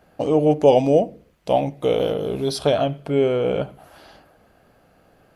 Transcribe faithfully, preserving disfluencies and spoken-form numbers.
euros par mois. Donc, euh, je serai un peu,